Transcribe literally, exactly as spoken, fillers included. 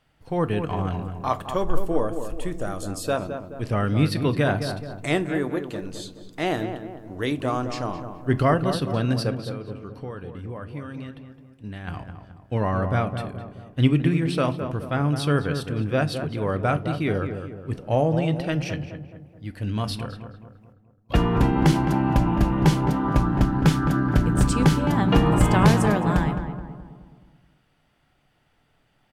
Recorded on October fourth, two thousand seven, with our musical guest, Andrea Whitkins, and Ray Don Chong. Regardless of when this episode was recorded, you are hearing it now, or are about to, and you would do yourself a profound service to invest what you are about to hear with all the intention you can muster. It's two p.m. and the stars are aligned.